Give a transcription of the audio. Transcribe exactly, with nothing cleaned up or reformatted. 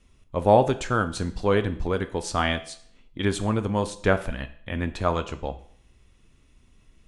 Of all the terms employed in political science, it is one of the most definite and intelligible.